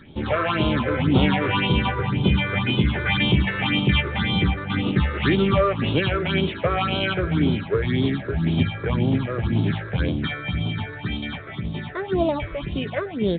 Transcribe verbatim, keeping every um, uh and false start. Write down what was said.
He loves him in spite of his ways that he don't understand. I'm going to see Elliot.